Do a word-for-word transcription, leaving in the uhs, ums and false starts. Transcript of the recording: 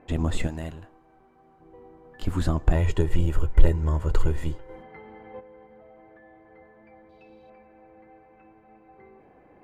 émotionnel qui vous empêche de vivre pleinement votre vie.